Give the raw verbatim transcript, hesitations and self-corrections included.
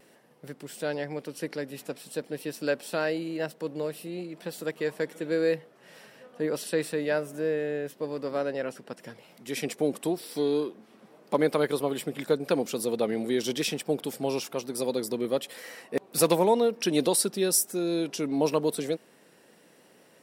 wypuszczaniach motocykla gdzieś ta przyczepność jest lepsza i nas podnosi i przez to takie efekty były tej ostrzejszej jazdy spowodowane nieraz upadkami. dziesięć punktów. Pamiętam, jak rozmawialiśmy kilka dni temu przed zawodami. Mówiłeś, że dziesięć punktów możesz w każdych zawodach zdobywać. Zadowolony? Czy niedosyt jest? Czy można było coś więcej?